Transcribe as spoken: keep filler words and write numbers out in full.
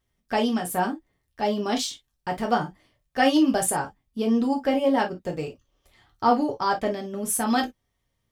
ಕೈಮಸ, ಕೈಮಶ್ ಅಥವಾ ಕೈಂಬಸ ಎಂದೂ ಕರೆಯಲಾಗುತ್ತದೆ, ಅವು ಆತನನ್ನು ಸಮರ್ಥ್